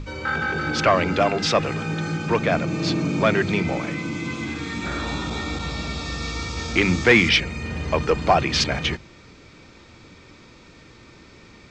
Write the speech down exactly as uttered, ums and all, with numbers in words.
Starring Donald Sutherland, Brooke Adams, Leonard Nimoy. Invasion of the Body Snatchers.